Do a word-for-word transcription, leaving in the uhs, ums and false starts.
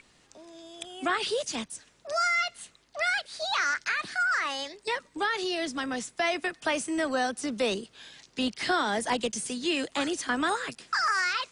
Right here, Chats. What? Right here? At home? Yep, right here is my most favourite place in the world to be. Because I get to see you anytime I like. Aw,